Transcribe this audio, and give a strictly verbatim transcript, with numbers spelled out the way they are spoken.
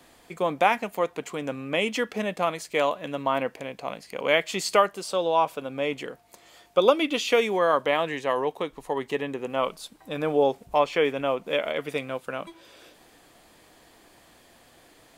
be going back and forth between the major pentatonic scale and the minor pentatonic scale. We actually start the solo off in the major. But let me just show you where our boundaries are real quick before we get into the notes. And then we'll I'll show you the note, everything note for note.